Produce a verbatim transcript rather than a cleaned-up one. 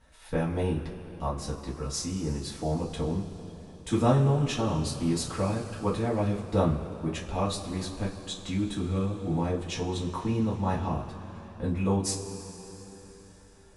"Fair maid," answered De Bracy in his former tone, "to thine own charms be ascribed whate'er I have done which passed the respect due to her whom I have chosen queen of my heart, and loadst